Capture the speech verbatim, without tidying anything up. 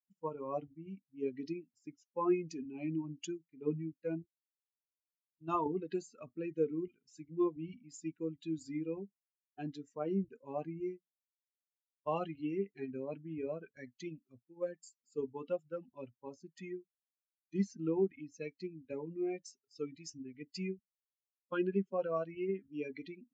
for R B, we are getting six point nine one two kilonewton. Now let us apply the rule sigma V is equal to zero and to find R A. R A and R B are acting upwards, so both of them are positive. This load is acting downwards, so it is negative. Finally, for R A, we are getting